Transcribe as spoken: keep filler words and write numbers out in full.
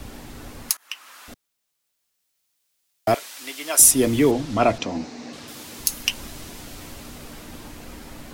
nigi nya C M U Marathon.